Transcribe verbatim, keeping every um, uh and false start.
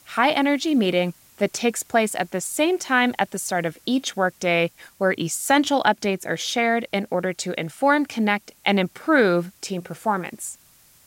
high-energy meeting that takes place at the same time at the start of each workday, where essential updates are shared in order to inform, connect, and improve team performance.